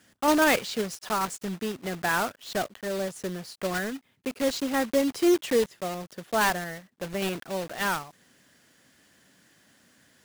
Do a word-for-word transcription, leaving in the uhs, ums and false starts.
All night she was tossed and beaten about, shelterless in the storm, because she had been too truthful to flatter the vain old owl.